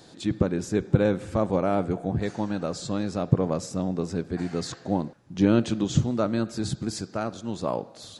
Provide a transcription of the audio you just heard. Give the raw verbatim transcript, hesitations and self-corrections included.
de parecer prévio favorável com recomendações à aprovação das referidas contas, diante dos fundamentos explicitados nos autos.